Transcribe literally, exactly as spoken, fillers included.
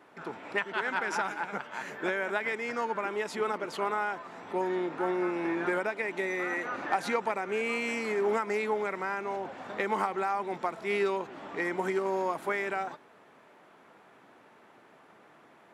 Estoy empezando. De verdad que Nino para mí ha sido una persona con, con de verdad que, que ha sido para mí un amigo, un hermano. Hemos hablado, compartido, hemos ido afuera.